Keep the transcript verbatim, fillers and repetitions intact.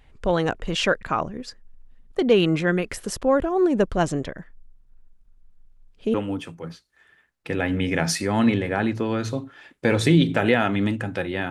pulling up his shirt collars. The danger makes the sport only the pleasanter. He... mucho, pues, que la inmigración ilegal y todo eso. Pero sí, Italia a mí me encantaría